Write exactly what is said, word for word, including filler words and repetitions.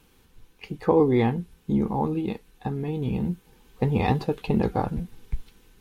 Krikorian knew only Armenian when he entered kindergarten.